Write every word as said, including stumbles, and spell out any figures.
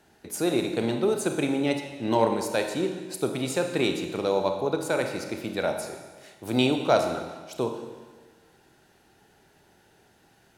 цели рекомендуется применять нормы статьи сто пятьдесят три Трудового кодекса Российской Федерации. В ней указано, что